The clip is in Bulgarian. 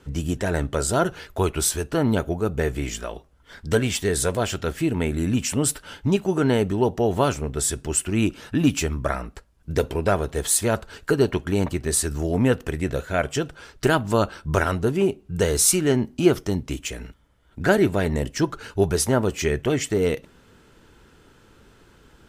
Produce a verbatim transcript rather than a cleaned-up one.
Дигитален пазар, който света някога бе виждал. Дали ще е за вашата фирма или личност, никога не е било по-важно да се построи личен бранд. Да продавате в свят, където клиентите се двоумят преди да харчат, трябва бранда ви да е силен и автентичен. Гари Вайнерчук обяснява, че той ще е